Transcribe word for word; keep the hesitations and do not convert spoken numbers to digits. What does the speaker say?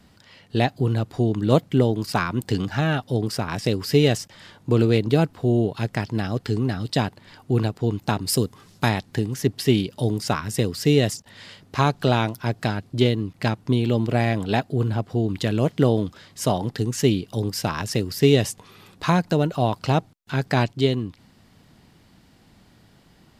และอุณหภูมิลดลง สามถึงห้า องศาเซลเซียสบริเวณยอดภูอากาศหนาวถึงหนาวจัดอุณหภูมิต่ำสุด แปดถึงสิบสี่ องศาเซลเซียสภาคกลางอากาศเย็นกับมีลมแรงและอุณหภูมิจะลดลง สองถึงสี่ องศาเซลเซียสภาคตะวันออกครับอากาศเย็น